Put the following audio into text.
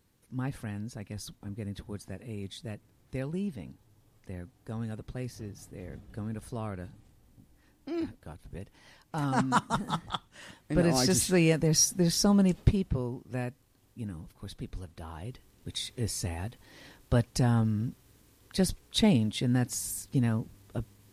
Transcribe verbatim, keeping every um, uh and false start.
my friends, I guess I'm getting towards that age, that they're leaving. They're going other places. They're going to Florida. Mm. God forbid. Um, but know, it's I just, just the, uh, there's, there's so many people that, you know, of course people have died, which is sad, but um, just change. And that's, you know, a